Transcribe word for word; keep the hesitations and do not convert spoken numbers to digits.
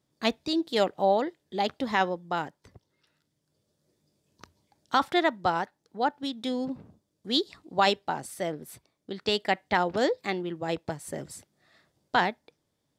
I think you'll all like to have a bath. After a bath, what we do? We wipe ourselves. We'll take a towel and we'll wipe ourselves. But